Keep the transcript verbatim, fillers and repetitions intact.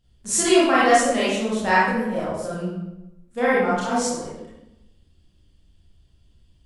The city of my destination was back in the hills and very much isolated.